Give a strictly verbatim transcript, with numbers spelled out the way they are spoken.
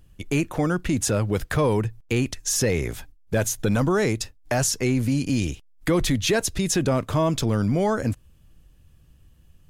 eight corner pizza with code eight save. That's the number eight, S A V E. Go to jets pizza dot com to learn more and